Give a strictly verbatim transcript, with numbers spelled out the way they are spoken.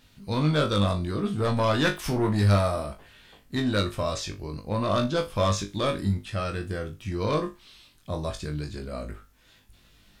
Onu nereden anlıyoruz? Ve ma yekfuru biha illel fasikun. Onu ancak fasıklar inkar eder diyor Allah Celle Celaluhu.